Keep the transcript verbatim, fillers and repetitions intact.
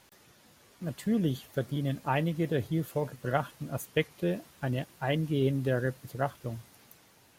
Natürlich verdienen einige der hier vorgebrachten Aspekte eine eingehendere Betrachtung.